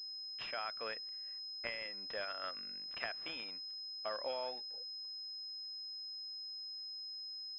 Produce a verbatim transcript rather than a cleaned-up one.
chocolate, and um, caffeine are all